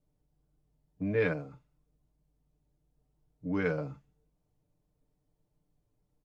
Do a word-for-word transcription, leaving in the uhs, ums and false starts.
near, we're.